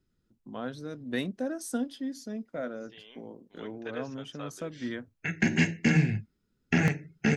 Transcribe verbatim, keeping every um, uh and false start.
Mas é bem interessante isso, hein, cara? Sim, Tipo, muito eu interessante, realmente não sabe? sabia.